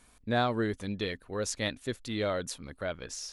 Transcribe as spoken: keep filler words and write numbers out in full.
Now Ruth and Dick were a scant fifty yards from the crevice.